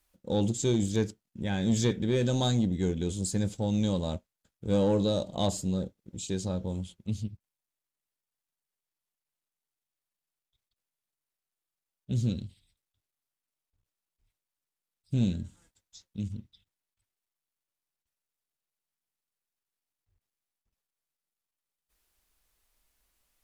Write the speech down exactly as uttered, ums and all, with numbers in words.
Oldukça ücret yani ücretli bir eleman gibi görülüyorsun. Seni fonluyorlar ve orada aslında bir şeye sahip olmuş.